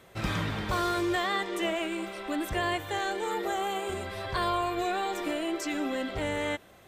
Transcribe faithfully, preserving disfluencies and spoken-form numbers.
On that day when the sky fell away, our world came to an end.